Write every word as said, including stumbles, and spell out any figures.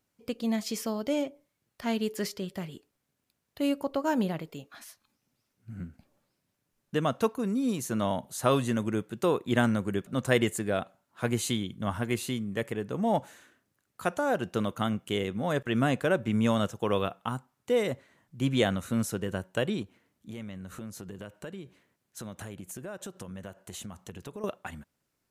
的な思想で対立していたりということが見られています。うん、で、まあ、特にそのサウジのグループとイランのグループの対立が激しいのは激しいんだけれども、カタールとの関係もやっぱり前から微妙なところがあって、リビアの紛争でだったりイエメンの紛争でだったり、その対立がちょっと目立ってしまっているところがあります。